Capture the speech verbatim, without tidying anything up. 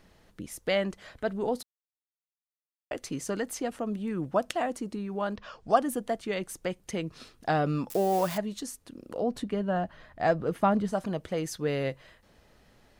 be spent, but we also clarity. So let's hear from you. What clarity do you want? What is it that you're expecting? Um, or have you just altogether uh, found yourself in a place where